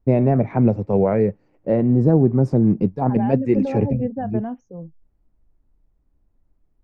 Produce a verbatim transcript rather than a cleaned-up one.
يعني نعمل حملة تطوعية، آه، نزود مثلا الدعم على الأقل المادي كل واحد للشركات يبدأ الكبيرة. بنفسه.